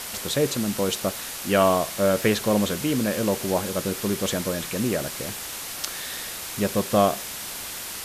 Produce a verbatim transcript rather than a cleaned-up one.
seitsemäntoista ja Phase kolme viimeinen elokuva, joka tuli tosiaan toinen jälkeen. Ja tota,